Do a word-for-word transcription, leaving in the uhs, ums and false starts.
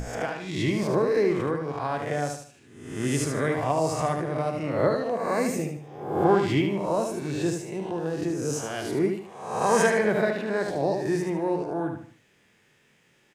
Scotty G. Birthday Vertical Podcast. We just some great calls talking about the vertical pricing for Genie Plus. It was just implemented this last week. How is that going to affect your next Walt Disney World or